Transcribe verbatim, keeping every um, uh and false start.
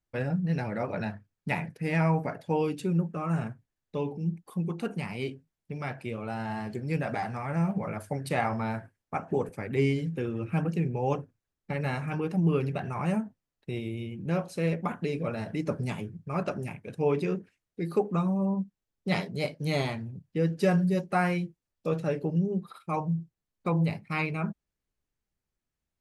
vậy đó nên là ở đó gọi là nhảy theo vậy thôi, chứ lúc đó là tôi cũng không có thích nhảy. Nhưng mà kiểu là giống như là bạn nói đó, gọi là phong trào mà bắt buộc phải đi từ hai mươi tháng mười một hay là hai mươi tháng mười như bạn nói á, thì nó sẽ bắt đi gọi là đi tập nhảy, nói tập nhảy vậy thôi chứ cái khúc đó nhảy nhẹ nhàng giơ chân giơ tay tôi thấy cũng không không nhảy hay lắm.